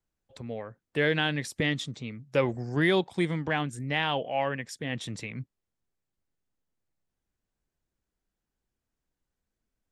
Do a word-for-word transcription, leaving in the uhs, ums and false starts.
Baltimore. They're not an expansion team. The real Cleveland Browns now are an expansion team.